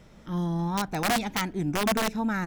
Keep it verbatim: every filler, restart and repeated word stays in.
อ๋อแต่ว่ามีอาการอื่นร่วมด้วยเข้ามา